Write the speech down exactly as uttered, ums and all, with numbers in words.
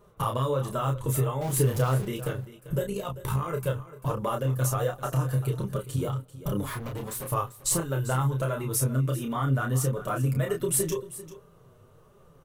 आबा व अजदाद को फिरौन से निजात देकर, दरिया फाड़ कर और बादल का साया अता करके तुम पर किया। और मोहम्मद मुस्तफ़ा सल्लल्लाहु अलैहि वसल्लम पर ईमान लाने से मुतालिक मैंने तुमसे जो